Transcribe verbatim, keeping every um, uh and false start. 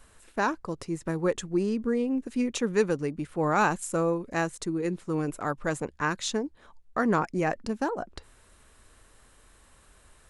faculties by which we bring the future vividly before us so as to influence our present action are not yet developed.